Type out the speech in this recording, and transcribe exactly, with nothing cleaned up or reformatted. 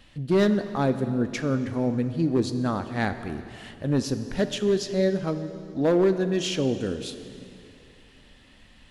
Again Ivan returned home, and he was not happy, and his impetuous head hung lower than his shoulders.